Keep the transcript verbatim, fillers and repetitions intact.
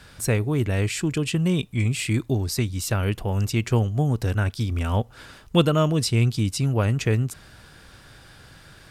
在未来数周之内允许五岁以下儿童接种莫德纳疫苗。莫德纳目前已经完成